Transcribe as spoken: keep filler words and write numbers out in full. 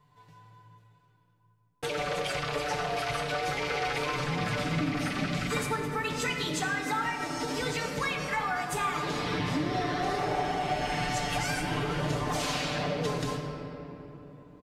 This one's pretty tricky, Charizard. Use your flamethrower attack.